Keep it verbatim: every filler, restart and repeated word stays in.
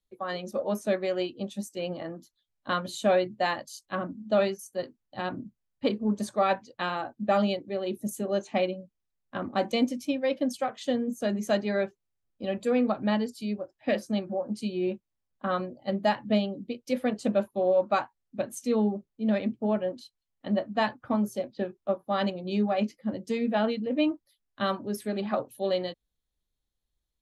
findings were also really interesting and um, showed that um, those that um, people described uh, Valiant really facilitating um, identity reconstruction. So this idea of, you know, doing what matters to you, what's personally important to you, um, and that being a bit different to before, but but still, you know, important. And that that concept of, of finding a new way to kind of do valued living um, was really helpful in it.